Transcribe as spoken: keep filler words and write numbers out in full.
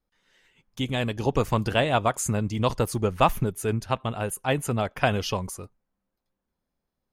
Gegen eine Gruppe von drei Erwachsenen, die noch dazu bewaffnet sind, hat man als Einzelner keine Chance.